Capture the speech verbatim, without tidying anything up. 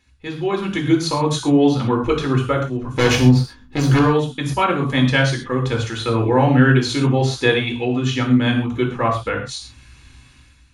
His boys went to good solid schools and were put to respectable professions. His girls, in spite of a fantastic protest or so, were all married to suitable, steady, oldish young men with good prospects.